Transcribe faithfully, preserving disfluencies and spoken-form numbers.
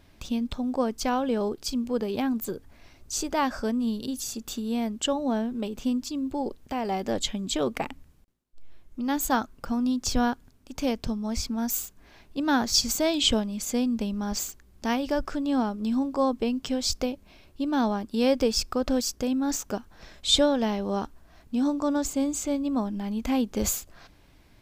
天通过交流进步的样子，期待和你一起体验中文每天进步带来的成就感。皆さんこんにちは、リテと申します。今、四川省に住んでいます。大学には日本語を勉強して、今は家で仕事をしていますが、将来は日本語の先生にもなりたいです。